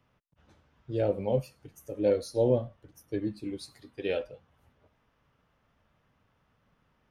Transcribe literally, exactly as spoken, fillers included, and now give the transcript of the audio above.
Я вновь предоставляю слово представителю Секретариата.